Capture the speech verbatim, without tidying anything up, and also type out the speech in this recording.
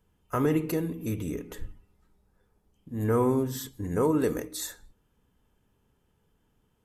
American Idiot knows no limits.